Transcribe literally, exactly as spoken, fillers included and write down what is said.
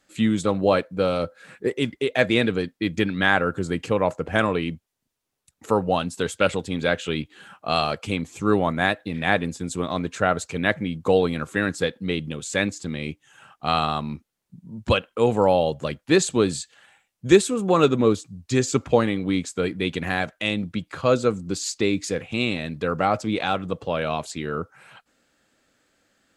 confused on what the it, it, at the end of it, it didn't matter because they killed off the penalty for once. Their special teams actually uh, came through on that in that instance on the Travis Konechny goalie interference that made no sense to me. Um, but overall, like this was this was one of the most disappointing weeks that they can have, and because of the stakes at hand, they're about to be out of the playoffs here.